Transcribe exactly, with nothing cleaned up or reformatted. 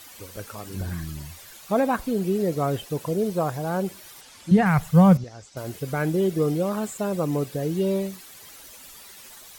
به کار میبرن. حالا وقتی اینجوری نگاهش بکنیم ظاهراً یه افرادی هستن که بنده دنیا هستن و مدعی